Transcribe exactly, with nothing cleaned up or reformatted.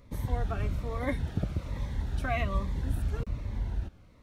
four by four trail.